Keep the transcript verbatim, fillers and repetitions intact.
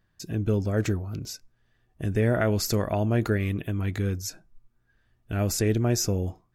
and build larger ones, and there I will store all my grain and my goods. And I will say to my soul,